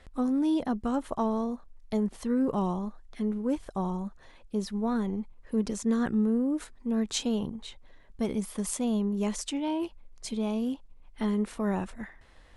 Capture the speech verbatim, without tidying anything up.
Only above all, and through all, and with all, is one who does not move nor change, but is the same yesterday, today, and forever.